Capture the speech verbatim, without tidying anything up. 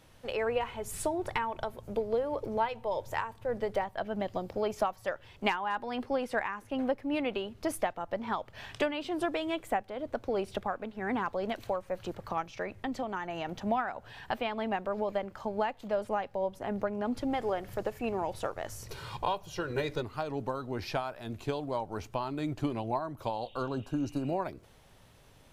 area has sold out of blue light bulbs after the death of a Midland police officer. Now Abilene police are asking the community to step up and help. Donations are being accepted at the police department here in Abilene at four fifty Pecan Street until nine A M tomorrow. A family member will then collect those light bulbs and bring them to Midland for the funeral service. Officer Nathan Heidelberg was shot and killed while responding to an alarm call early Tuesday morning.